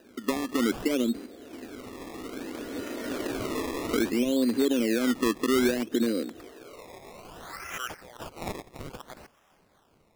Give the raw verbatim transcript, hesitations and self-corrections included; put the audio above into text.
Back on the seventh. His lone hit in a one for three afternoon.